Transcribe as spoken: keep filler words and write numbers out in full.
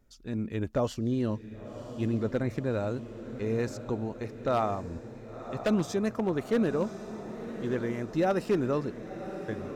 en, en Estados Unidos y en Inglaterra en general es como esta, estas nociones como de género y de la identidad de género, de, de,